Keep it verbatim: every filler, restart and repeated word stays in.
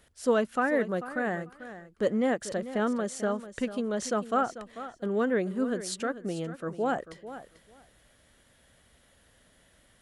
So I fired my Krag, but next I found myself picking myself up and wondering who had struck me and for what.